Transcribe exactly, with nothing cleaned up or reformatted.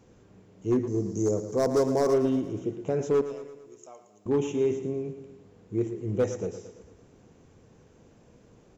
It would be a problem morally if it cancelled them without negotiating with investors.